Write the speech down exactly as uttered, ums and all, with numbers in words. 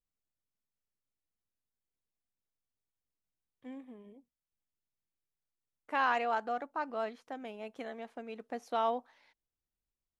Uhum. Cara, eu adoro pagode também. Aqui na minha família, o pessoal